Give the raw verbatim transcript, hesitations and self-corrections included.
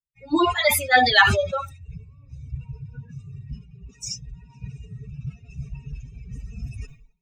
muy parecida al de la foto.